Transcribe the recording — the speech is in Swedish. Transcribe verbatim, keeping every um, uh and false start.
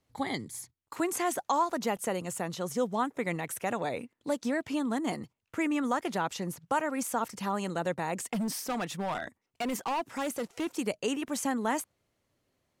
Quince. Quince has all the jet-setting essentials you'll want for your next getaway, like European linen, premium luggage options, buttery soft Italian leather bags, and so much more. And is all priced at fifty to eighty percent less.